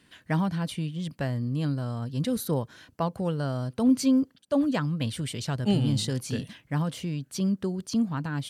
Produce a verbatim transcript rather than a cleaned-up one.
然后他去日本念了研究所，包括了东京东洋美术学校的平面设计、嗯、然后去京都精华大